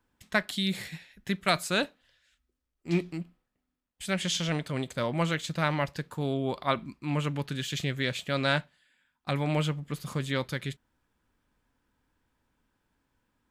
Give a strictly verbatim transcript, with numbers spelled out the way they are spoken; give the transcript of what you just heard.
takich, tej pracy, przyznam się szczerze, mi to uniknęło. Może jak czytałem artykuł, albo może było to gdzieś wcześniej wyjaśnione, albo może po prostu chodzi o to jakieś